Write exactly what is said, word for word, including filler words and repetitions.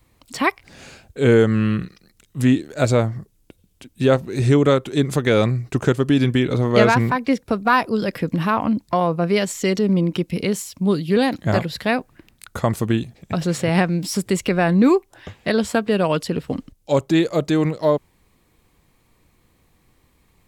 Tak. Øhm, vi, altså, jeg hævde dig ind fra gaden. Du kørte forbi din bil, og så var jeg var sådan... faktisk på vej ud af København, og var ved at sætte min G P S mod Jylland, ja. Da du skrev. Kom forbi. Og så sagde han, så det skal være nu, ellers så bliver det over telefon. Og det, og det er jo... Og